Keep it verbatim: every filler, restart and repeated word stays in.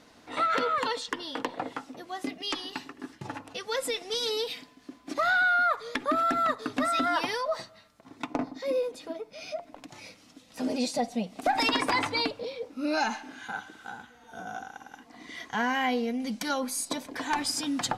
Who pushed me? It wasn't me. It wasn't me. Ah! Ah! Was it you? I didn't do it. Somebody just touched me. Somebody just touched me. I am the ghost of Carson.